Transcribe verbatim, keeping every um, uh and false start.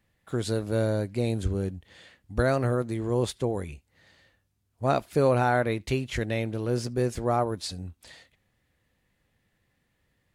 Chris of uh, Gaineswood. Brown heard the real story. Whitefield hired a teacher named Elizabeth Robertson.